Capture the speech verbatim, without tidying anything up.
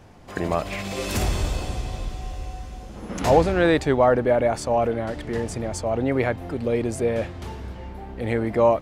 pretty much. I wasn't really too worried about our side and our experience in our side. I knew we had good leaders there in who we got.